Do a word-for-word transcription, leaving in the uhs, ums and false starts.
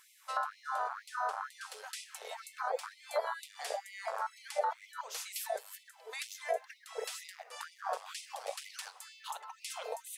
She's a